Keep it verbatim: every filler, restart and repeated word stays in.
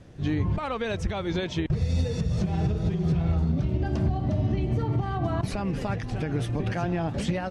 Bardzo wiele ciekawych rzeczy. Sam fakt tego spotkania, przyjazdu